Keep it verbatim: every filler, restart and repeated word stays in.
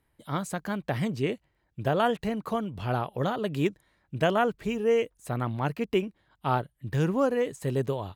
ᱟᱸᱥ ᱟᱠᱟᱱ ᱛᱟᱦᱮᱸ ᱡᱮ ᱫᱟᱞᱟᱞ ᱴᱷᱮᱱ ᱠᱷᱚᱱ ᱵᱷᱟᱲᱟ ᱚᱲᱟᱜ ᱞᱟᱹᱜᱤᱫ ᱫᱟᱞᱟᱞ ᱯᱷᱤ ᱨᱮ ᱥᱟᱱᱟᱢ ᱢᱟᱨᱠᱮᱴᱤᱝ ᱟᱨ ᱰᱷᱟᱹᱨᱣᱟᱹᱜ ᱨᱮ ᱥᱮᱞᱮᱫᱚᱜᱼᱟ ᱾